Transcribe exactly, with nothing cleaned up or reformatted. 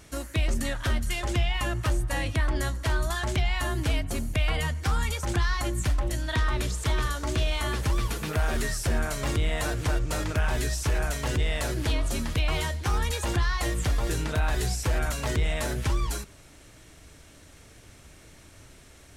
Ту песню о тебе постоянно в голове. Мне теперь одной не справиться. Ты нравишься мне. Нравишься мне, нравишься мне. Мне теперь одной не справиться. Ты нравишься мне.